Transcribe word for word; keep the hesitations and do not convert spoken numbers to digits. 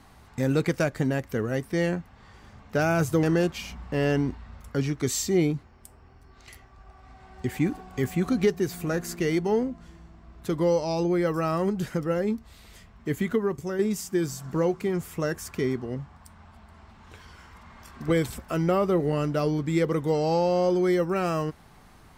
And look at that connector right there. That's the image. And as you can see, if you if you could get this flex cable to go all the way around, right? If you could replace this broken flex cable with another one that will be able to go all the way around,